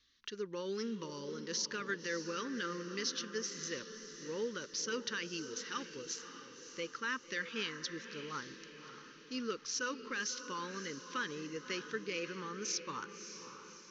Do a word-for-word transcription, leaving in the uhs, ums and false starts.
to the rolling ball and discovered their well-known mischievous Zip rolled up so tight he was helpless, they clapped their hands with delight. He looked so crestfallen and funny that they forgave him on the spot.